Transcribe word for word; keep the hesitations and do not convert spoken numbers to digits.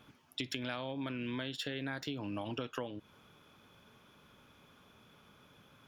จริงๆแล้วมันไม่ใช่หน้าที่ของน้องโดยตรง